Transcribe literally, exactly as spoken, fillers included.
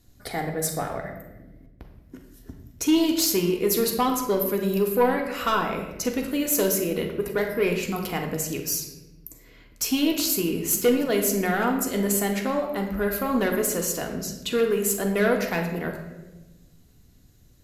cannabis flower. T H C is responsible for the euphoric high typically associated with recreational cannabis use. T H C stimulates neurons in the central and peripheral nervous systems to release a neurotransmitter